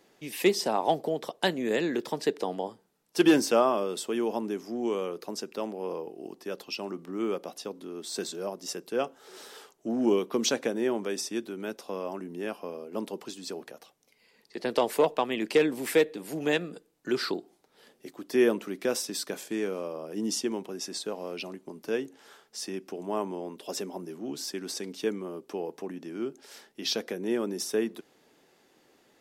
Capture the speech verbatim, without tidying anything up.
Il fait sa rencontre annuelle le trente septembre. C'est bien ça, soyez au rendez-vous le trente septembre au Théâtre Jean Le Bleu à partir de seize heures, dix-sept heures, où, comme chaque année, on va essayer de mettre en lumière l'entreprise du zéro quatre. C'est un temps fort parmi lequel vous faites vous-même le show. Écoutez, en tous les cas, c'est ce qu'a fait euh, initier mon prédécesseur Jean-Luc Monteil. C'est pour moi mon troisième rendez-vous, c'est le cinquième pour, pour l'U D E. Et chaque année, on essaye de